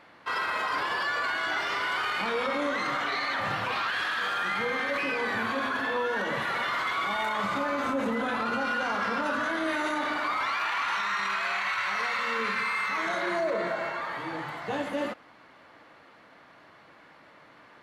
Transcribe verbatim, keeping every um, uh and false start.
아, 여러분, 보여주시고, 감겨주시고, 어, 사랑해주셔서 정말 감사합니다. 정말 사랑해요. I love you. I love you. That's, that's